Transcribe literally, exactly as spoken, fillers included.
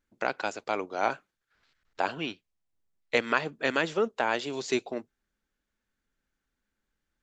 comprar casa para alugar, tá ruim. É mais, é mais vantagem você comprar